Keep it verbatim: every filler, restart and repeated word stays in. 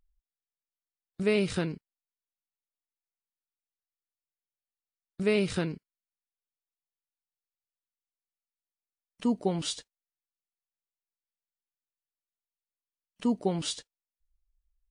wegen wegen toekomst toekomst